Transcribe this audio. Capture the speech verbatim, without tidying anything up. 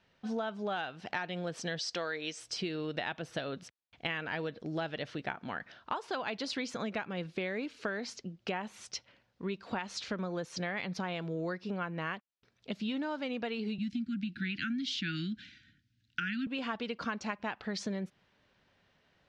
Love, love adding listener stories to the episodes. And I would love it if we got more. Also, I just recently got my very first guest request from a listener. And so I am working on that. If you know of anybody who you think would be great on the show, I would be happy to contact that person and